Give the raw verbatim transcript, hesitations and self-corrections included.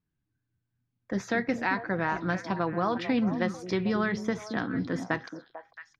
The circus acrobat must have a well-trained vestibular system, the spectator.